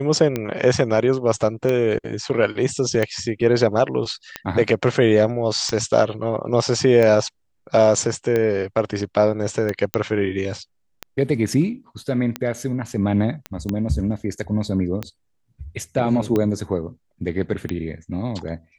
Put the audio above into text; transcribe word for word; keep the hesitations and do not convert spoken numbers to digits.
Vimos en escenarios bastante surrealistas, si, si quieres llamarlos, de Ajá. qué preferiríamos estar, ¿no? No sé si has, has este, participado en este de qué preferirías. Fíjate que sí, justamente hace una semana, más o menos en una fiesta con unos amigos, estábamos Ujú. jugando ese juego. ¿De qué preferirías, no? O sea,